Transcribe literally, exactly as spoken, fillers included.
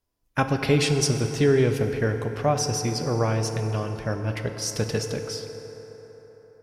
Applications of the theory of empirical processes arise in non-parametric statistics.